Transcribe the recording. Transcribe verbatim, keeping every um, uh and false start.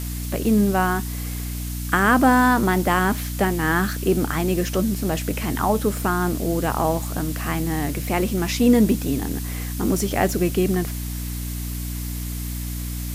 bei Ihnen war. Aber man darf danach eben einige Stunden zum Beispiel kein Auto fahren oder auch ähm, keine gefährlichen Maschinen bedienen. Man muss sich also gegebenenfalls